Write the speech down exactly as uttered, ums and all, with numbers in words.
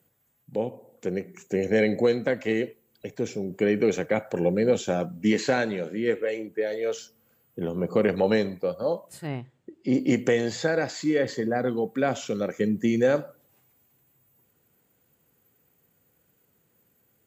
vos tenés, tenés que tener en cuenta que esto es un crédito que sacás por lo menos a diez años, diez, veinte años en los mejores momentos, ¿no? Sí. Y, y pensar así a ese largo plazo en la Argentina